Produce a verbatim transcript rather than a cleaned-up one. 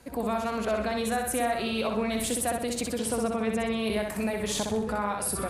Uważam, że organizacja i ogólnie wszyscy artyści, którzy są zapowiedzeni, jak najwyższa półka, super.